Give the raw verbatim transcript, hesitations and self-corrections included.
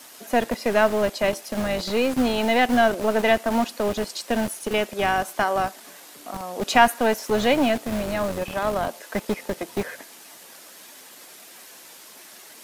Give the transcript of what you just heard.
Церковь всегда была частью моей жизни. И, наверное, благодаря тому, что уже с четырнадцати лет я стала э, участвовать в служении, это меня удержало от каких-то таких